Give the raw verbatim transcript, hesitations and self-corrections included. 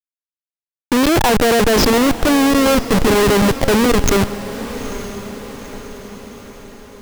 ni agaragaza umwuka wiwe kugira ngo mukomeze